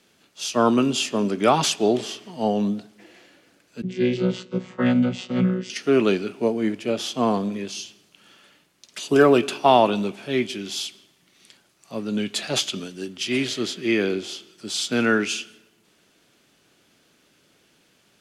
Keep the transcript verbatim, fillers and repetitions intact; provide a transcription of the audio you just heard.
sermons from the Gospels on Jesus, the friend of sinners. Truly, that what we've just sung is clearly taught in the pages of the New Testament, that Jesus is the sinner's